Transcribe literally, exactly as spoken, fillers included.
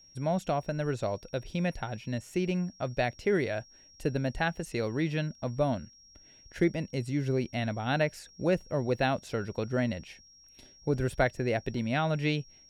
is most often the result of hematogenous seeding of bacteria to the metaphyseal region of bone. Treatment is usually antibiotics with or without surgical drainage. With respect to the epidemiology,